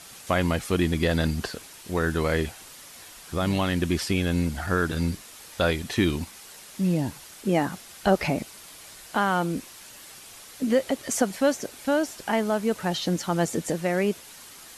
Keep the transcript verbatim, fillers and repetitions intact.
find my footing again, and where do I, because I'm wanting to be seen and heard and valued too. Yeah, yeah, okay. Um, the, so first, first, I love your question, Thomas. It's a very